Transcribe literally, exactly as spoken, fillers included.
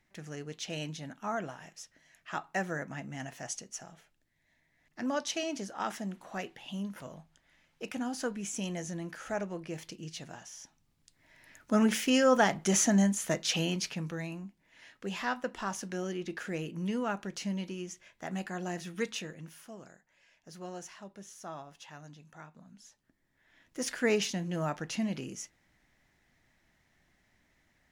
with change in our lives, however it might manifest itself. And while change is often quite painful, it can also be seen as an incredible gift to each of us. When we feel that dissonance that change can bring, we have the possibility to create new opportunities that make our lives richer and fuller, as well as help us solve challenging problems. This creation of new opportunities